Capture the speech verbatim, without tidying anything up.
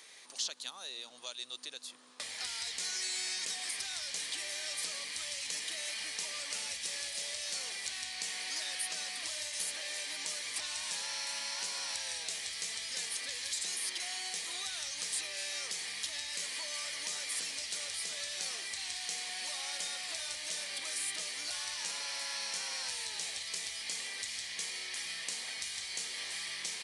pour chacun et on va les noter là-dessus.